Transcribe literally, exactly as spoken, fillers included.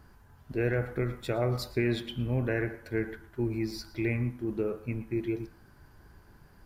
Thereafter, Charles faced no direct threat to his claim to the imperial throne.